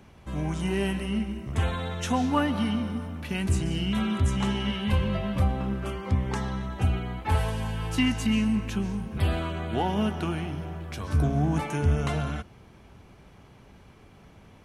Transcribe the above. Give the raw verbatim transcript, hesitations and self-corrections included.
午夜里充满一片寂静，寂静中我对着孤单